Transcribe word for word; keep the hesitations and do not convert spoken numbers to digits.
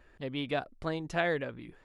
Maybe he got plain tired of you.